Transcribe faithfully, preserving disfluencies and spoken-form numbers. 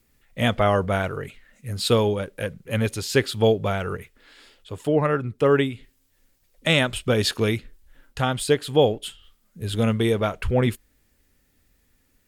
amp hour battery. And so, at, at, and it's a six volt battery. So four hundred thirty amps basically times six volts is going to be about twenty.